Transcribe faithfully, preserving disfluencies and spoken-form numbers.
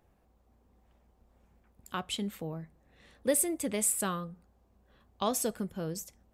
Option four. Listen to this song, also composed